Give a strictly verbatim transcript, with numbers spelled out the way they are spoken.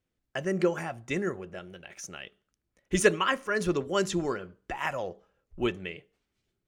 and then go have dinner with them the next night. He said, my friends were the ones who were in battle with me.